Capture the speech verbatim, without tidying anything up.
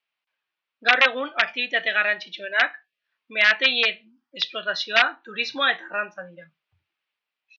Gaur egun, aktibitate garrantzitsuenak meategien esplotazioa, turismoa eta arrantza dira.